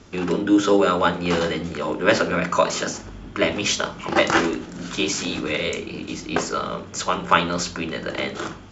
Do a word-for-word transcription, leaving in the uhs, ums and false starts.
you don't do so well one year then your the rest of your record is just blemished compared to J C where it's it's one final sprint at the end